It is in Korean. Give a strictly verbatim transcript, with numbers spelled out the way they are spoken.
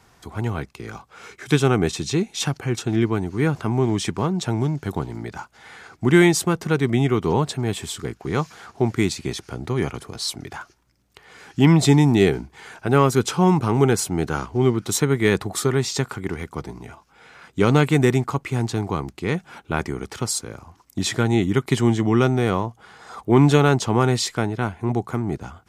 환영할게요. 휴대전화 메시지 샵 팔공공일 번이고요. 단문 오십 원, 장문 백 원입니다. 무료인 스마트 라디오 미니로도 참여하실 수가 있고요. 홈페이지 게시판도 열어두었습니다. 임진희님, 안녕하세요. 처음 방문했습니다. 오늘부터 새벽에 독서를 시작하기로 했거든요. 연하게 내린 커피 한 잔과 함께 라디오를 틀었어요. 이 시간이 이렇게 좋은지 몰랐네요. 온전한 저만의 시간이라 행복합니다.